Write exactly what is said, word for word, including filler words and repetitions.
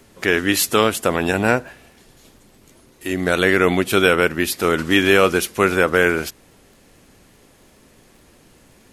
Que he visto esta mañana y me alegro mucho de haber visto el vídeo después de haber